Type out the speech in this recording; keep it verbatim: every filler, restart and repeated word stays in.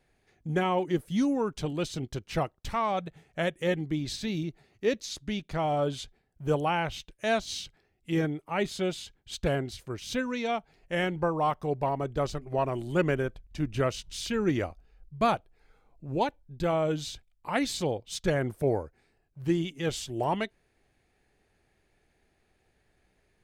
Now, if you were to listen to Chuck Todd at N B C, it's because the last S in ISIS stands for Syria, and Barack Obama doesn't want to limit it to just Syria. But what does ISIL stand for? The Islamic